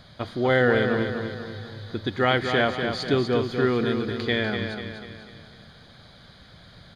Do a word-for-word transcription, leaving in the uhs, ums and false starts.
enough wear in them that the drive shaft will still go through and into the cams.